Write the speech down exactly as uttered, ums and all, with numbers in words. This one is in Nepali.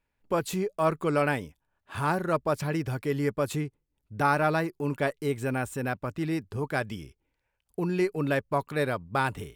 पछि अर्को लडाइँ हार र पछाडि धकेलिएपछि दारालाई उनका एकजना सेनापतिले धोका दिए, उनले उनलाई पक्रेर बाँधे।